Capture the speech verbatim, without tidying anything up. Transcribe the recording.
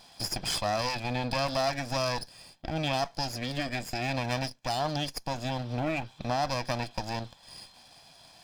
Wisst ihr Bescheid? Wenn ihr in der Lage seid, und ihr habt das Video gesehen, dann kann nicht gar nichts passieren. Null. Nada kann nicht passieren.